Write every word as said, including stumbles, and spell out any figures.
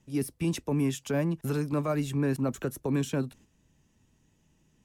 Jest pięć pomieszczeń. Zrezygnowaliśmy na przykład z pomieszczenia